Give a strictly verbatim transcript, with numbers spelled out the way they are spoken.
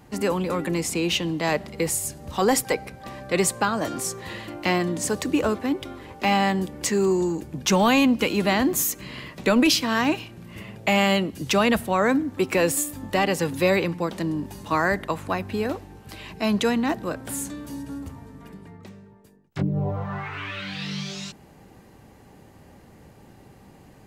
It's the only organization that is holistic, that is balanced. And so to be open and to join the events, don't be shy and join a forum, because that is a very important part of Y P O, and join networks.